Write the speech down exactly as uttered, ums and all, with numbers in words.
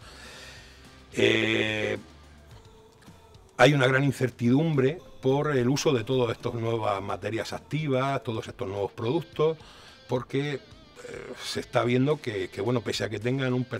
Eh, hay una gran incertidumbre por el uso de todas estas nuevas materias activas, todos estos nuevos productos, porque eh, se está viendo que, que, bueno, pese a que tengan un,